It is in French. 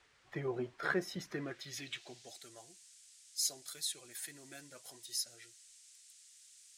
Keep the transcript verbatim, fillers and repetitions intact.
Théorie très systématisée du comportement, centrée sur les phénomènes d'apprentissage.